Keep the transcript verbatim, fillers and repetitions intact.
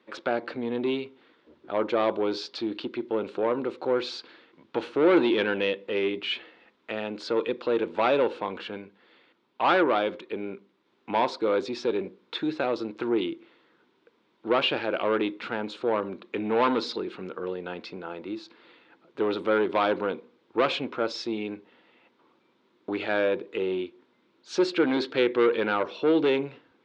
expat community. Our job was to keep people informed, of course, before the internet age, and so it played a vital function. I arrived in Moscow, as you said, in two thousand three. Russia had already transformed enormously from the early nineteen nineties. There was a very vibrant Russian press scene. We had a sister newspaper in our holding